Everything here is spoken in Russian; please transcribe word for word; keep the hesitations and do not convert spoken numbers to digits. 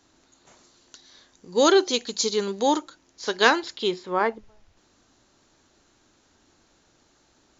город екатеринбург цыганские свадьбы